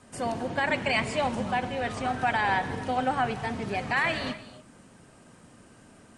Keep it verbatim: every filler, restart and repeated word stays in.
Buscar recreación, buscar diversión para todos los habitantes de acá y